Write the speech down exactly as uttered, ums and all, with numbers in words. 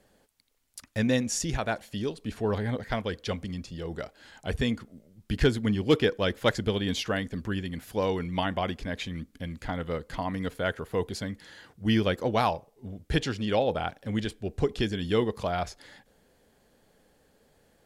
and then see how that feels before like, kind of like jumping into yoga. I think because when you look at like flexibility and strength and breathing and flow and mind-body connection and kind of a calming effect or focusing, we like, oh, wow, pitchers need all of that. And we just will put kids in a yoga class